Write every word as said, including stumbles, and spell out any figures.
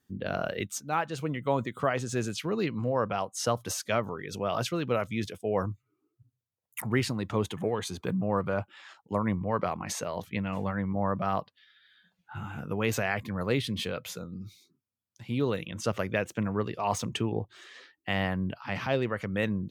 Uh, it's not just when you're going through crises, it's really more about self-discovery as well. That's really what I've used it for. Recently, post-divorce has been more of a learning more about myself, you know, learning more about uh, the ways I act in relationships and healing and stuff like that. It's been a really awesome tool. And I highly recommend